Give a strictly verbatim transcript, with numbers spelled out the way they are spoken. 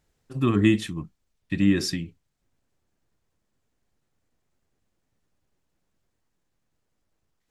do ritmo, diria assim.